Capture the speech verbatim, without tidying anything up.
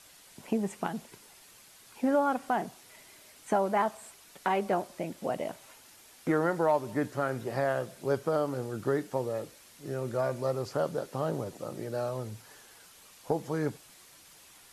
He was fun. He was a lot of fun. So that's, I don't think, what if. You remember all the good times you had with them, and we're grateful that, you know, God let us have that time with them, you know, and hopefully if